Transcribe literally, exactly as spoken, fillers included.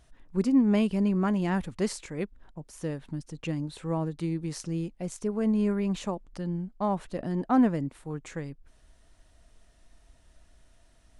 "We didn't make any money out of this trip," observed Mister Jenks rather dubiously as they were nearing Shopton after an uneventful trip.